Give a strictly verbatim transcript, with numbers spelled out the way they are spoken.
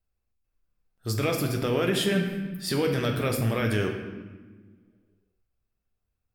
Здравствуйте, товарищи! Сегодня на Красном радио